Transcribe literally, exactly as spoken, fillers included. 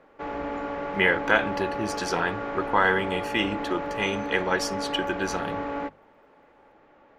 Mir patented his design, requiring a fee to obtain a license to the design.